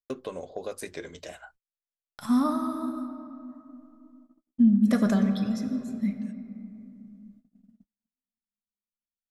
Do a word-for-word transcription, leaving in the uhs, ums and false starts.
ヨットの帆がついてるみたいな。ああ、うん、見たことある気がします。はい。